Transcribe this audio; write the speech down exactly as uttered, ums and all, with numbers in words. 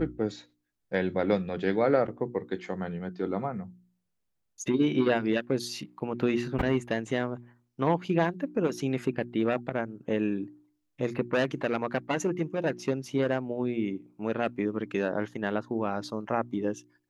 Y pues el balón no llegó al arco porque Tchouaméni metió la mano. Sí, y había, pues, sí, como tú dices, una distancia no gigante, pero significativa para el, el que pueda quitar la mano. Capaz el tiempo de reacción sí era muy, muy rápido, porque al final las jugadas son rápidas,